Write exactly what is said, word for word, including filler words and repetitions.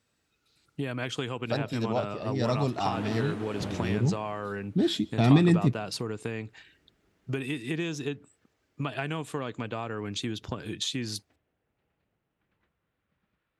Yeah, I'm actually hoping to have him on a, a one-off pod to hear what his plans are and, and talk about that sort of thing. But it, it is it. My, I know for like my daughter when she was playing, she's